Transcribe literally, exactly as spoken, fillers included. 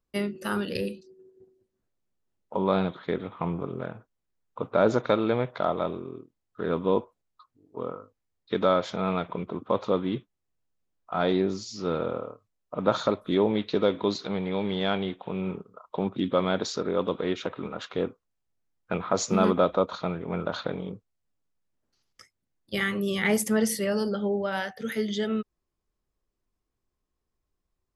بتعمل ايه؟ والله أنا بخير الحمد لله. كنت عايز أكلمك على الرياضات وكده، عشان أنا كنت الفترة دي عايز آه، أدخل في يومي كده جزء من يومي، يعني يكون أكون فيه بمارس الرياضة بأي شكل من الأشكال. أنا حاسس إن أنا مم. بدأت أتخن اليومين الأخرانيين. يعني عايز تمارس رياضة اللي هو تروح الجيم؟